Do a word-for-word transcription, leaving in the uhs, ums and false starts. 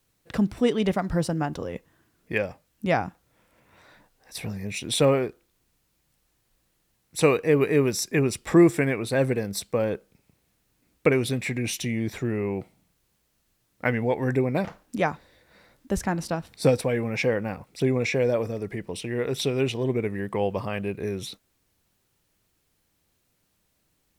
completely different person mentally. Yeah. Yeah. That's really interesting. So, so it it was it was proof and it was evidence, but but it was introduced to you through, I mean, what we're doing now. Yeah. This kind of stuff. So that's why you want to share it now. So you want to share that with other people. So you're so there's a little bit of your goal behind it is